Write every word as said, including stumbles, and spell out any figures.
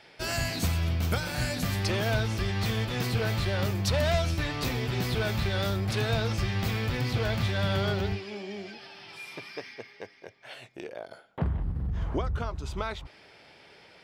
Tested to destruction, tested to destruction, tested to destruction. Yeah. Welcome to Smash.